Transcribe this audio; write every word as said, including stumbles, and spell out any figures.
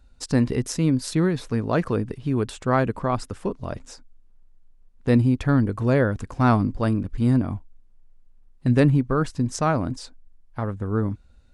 since it seemed seriously likely that he would stride across the footlights. Then he turned to glare at the clown playing the piano, and then he burst in silence out of the room.